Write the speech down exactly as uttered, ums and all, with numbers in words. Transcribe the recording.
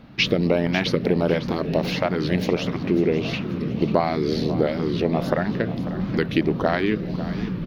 Também nesta primeira etapa fechar as infraestruturas de base da Zona Franca, daqui do Caio,